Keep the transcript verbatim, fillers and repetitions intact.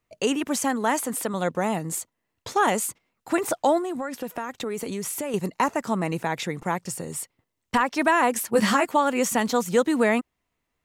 eighty percent less than similar brands. Plus, Quince only works with factories that use safe and ethical manufacturing practices. Pack your bags with high-quality essentials you'll be wearing